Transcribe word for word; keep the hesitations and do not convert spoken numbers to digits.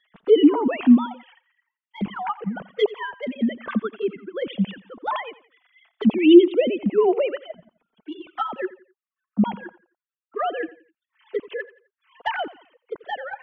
In your way of life, and however this happened in the complicated relationships of life, the dream is ready to do away with him. Be father, mother, brother, sister, spouse, et cetera.